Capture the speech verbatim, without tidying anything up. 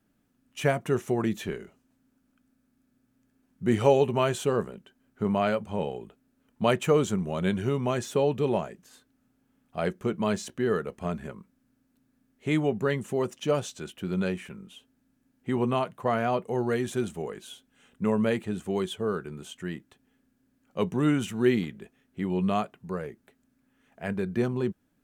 Chapter forty-two. Behold my servant, whom I uphold, my chosen one, in whom my soul delights. I have put my spirit upon him. He will bring forth justice to the nations. He will not cry out or raise his voice, nor make his voice heard in the street. A bruised reed he will not break, and a dimly